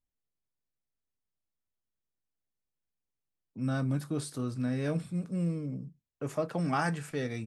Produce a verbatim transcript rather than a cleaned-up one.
Não, é muito gostoso, né? É um, um- eu falo que é um ar diferente.